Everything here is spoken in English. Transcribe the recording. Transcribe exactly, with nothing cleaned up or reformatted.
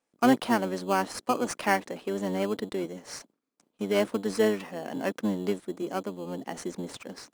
On account of his wife's spotless character, he was unable to do this. He therefore deserted her and openly lived with the other woman as his mistress.